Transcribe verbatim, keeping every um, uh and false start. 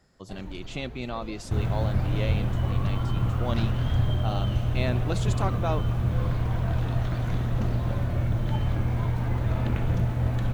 Was an N B A champion, obviously, all N B A in twenty nineteen twenty. Um, and let's just talk about